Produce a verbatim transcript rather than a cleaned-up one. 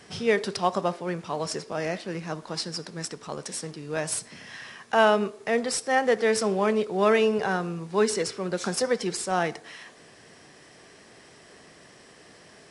here to talk about foreign policies, but I actually have questions of domestic politics in the U S. Um, I understand that there's some warning, worrying um, voices from the conservative side